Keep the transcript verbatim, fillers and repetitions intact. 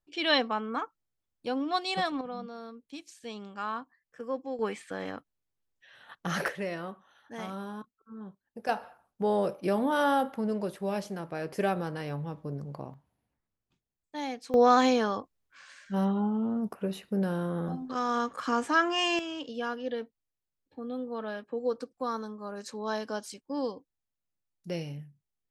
필요해봤나? 영문 이름으로는 빕스인가? 그거 보고 있어요. 아, 그래요? 네. 아, 그러니까 뭐 영화 보는 거 좋아하시나 봐요. 드라마나 영화 보는 거. 네, 좋아해요. 아, 그러시구나. 뭔가 가상의 이야기를 보는 거를 보고 듣고 하는 거를 좋아해가지고, 네.